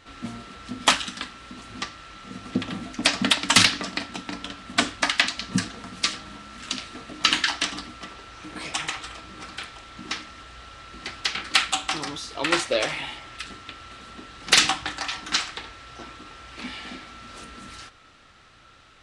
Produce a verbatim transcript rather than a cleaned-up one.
Almost, almost there.